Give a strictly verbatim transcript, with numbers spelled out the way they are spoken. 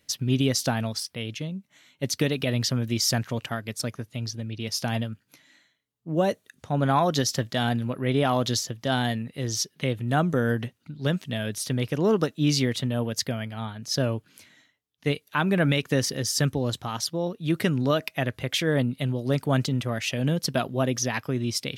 mediastinal staging. It's good at getting some of these central targets like the things in the mediastinum. What pulmonologists have done and what radiologists have done is they've numbered lymph nodes to make it a little bit easier to know what's going on. So they, I'm going to make this as simple as possible. You can look at a picture, and, and we'll link one into our show notes about what exactly these sta-